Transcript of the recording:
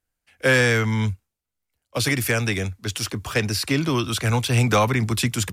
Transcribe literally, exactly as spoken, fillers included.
Øhm, og så kan de fjerne det igen. Hvis du skal printe skilte ud, du skal have nogen til at hænge det op i din butik, du skal